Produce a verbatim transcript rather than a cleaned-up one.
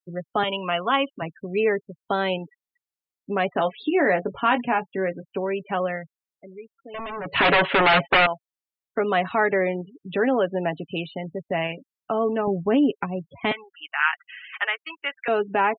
refining my life, my career, to find myself here as a podcaster, as a storyteller, and reclaiming the title for myself from my hard-earned journalism education to say, oh, no, wait, I can be that. And I think this goes back